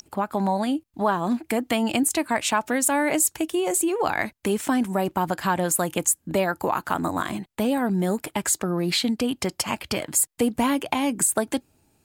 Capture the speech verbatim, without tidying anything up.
Guacamole? Well, good thing Instacart shoppers are as picky as you are. They find ripe avocados like it's their guac on the line. They are milk expiration date detectives. They bag eggs like the